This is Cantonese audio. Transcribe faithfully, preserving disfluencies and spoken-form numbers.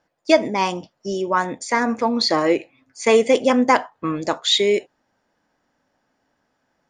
一命二運三風水，四積陰德五讀書